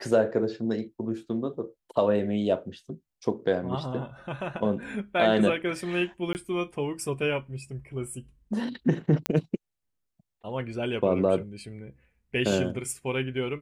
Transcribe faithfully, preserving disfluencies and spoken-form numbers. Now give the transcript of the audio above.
kız arkadaşımla ilk buluştuğumda da tava yemeği yapmıştım. Çok beğenmişti. Aa. On, Ben kız aynen. arkadaşımla ilk buluştuğumda tavuk sote yapmıştım, klasik. Ama güzel yaparım Vallahi şimdi. Şimdi beş he. yıldır spora gidiyorum.